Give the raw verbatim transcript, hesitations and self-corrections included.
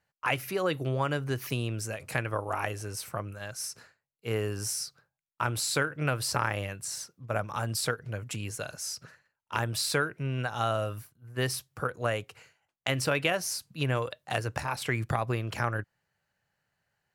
I feel like one of the themes that kind of arises from this is I'm certain of science, but I'm uncertain of Jesus. I'm certain of this, per, like, and so I guess, you know, as a pastor, you've probably encountered